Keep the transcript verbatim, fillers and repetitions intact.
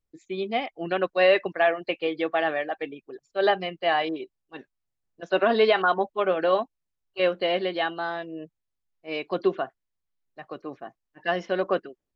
cine, uno no puede comprar un tequeyo para ver la película. Solamente hay, bueno, nosotros le llamamos pororó, que ustedes le llaman eh, cotufas, las cotufas. Acá hay solo cotufas.